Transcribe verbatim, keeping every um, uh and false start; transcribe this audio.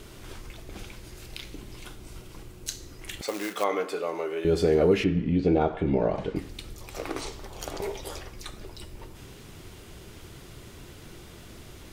Some dude commented on my video saying, I wish you'd use a napkin more often.